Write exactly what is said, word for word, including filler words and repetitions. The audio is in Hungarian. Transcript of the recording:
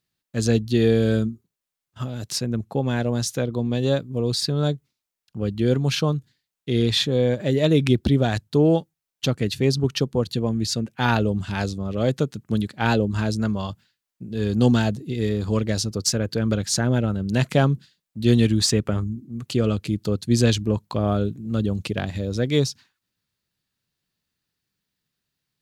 Ez egy, hát szerintem Komárom-Esztergom megye valószínűleg, vagy Győr-Moson, és egy eléggé privát tó, csak egy Facebook csoportja van, viszont álomház van rajta, tehát mondjuk álomház nem a nomád horgászatot szerető emberek számára, hanem nekem, gyönyörű, szépen kialakított vizes blokkal, nagyon királyhely az egész.